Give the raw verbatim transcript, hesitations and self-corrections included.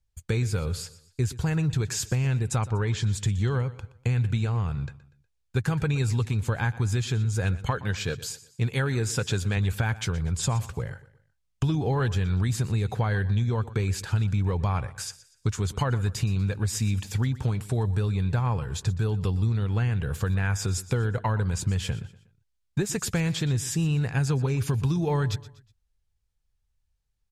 Bezos is planning to expand its operations to Europe and beyond. The company is looking for acquisitions and partnerships in areas such as manufacturing and software. Blue Origin recently acquired New York-based Honeybee Robotics, which was part of the team that received three point four billion dollars to build the lunar lander for NASA's third Artemis mission. This expansion is seen as a way for Blue Origin